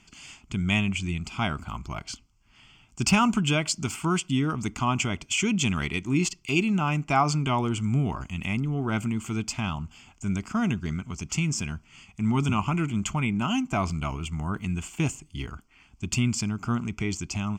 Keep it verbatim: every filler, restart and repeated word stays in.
to manage the entire complex. The town projects the first year of the contract should generate at least eighty-nine thousand dollars more in annual revenue for the town than the current agreement with the Teen Center, and more than one hundred twenty-nine thousand dollars more in the fifth year. The Teen Center currently pays the town